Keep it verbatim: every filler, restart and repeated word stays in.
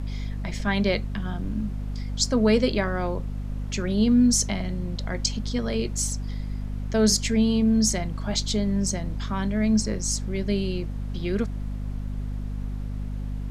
I find it, um, just the way that Yarrow dreams and articulates those dreams and questions and ponderings is really beautiful.